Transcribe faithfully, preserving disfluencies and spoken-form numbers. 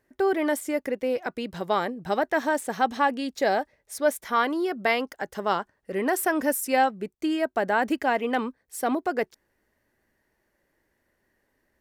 आटोऋणस्य कृते अपि भवान् भवतः सहभागी च स्वस्थानीयबैङ्क् अथवा ऋणसङ्घस्य वित्तीयपदाधिकारिणं समुपगच्छतु।